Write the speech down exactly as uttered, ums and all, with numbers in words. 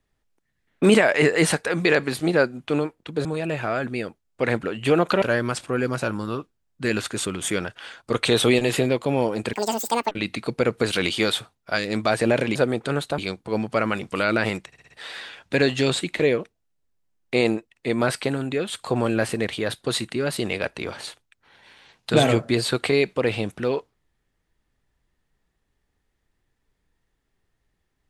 Mira, exacto, mira, pues mira, tú no, tú ves muy alejado del mío. Por ejemplo, yo no creo que trae más problemas al mundo de los que soluciona, porque eso viene siendo como entre comillas un sistema político, pero pues religioso. A- En base a la religión, el pensamiento no está bien como para manipular a la gente. Pero yo sí creo en, en más que en un Dios, como en las energías positivas y negativas. Entonces yo Claro, pienso que, por ejemplo,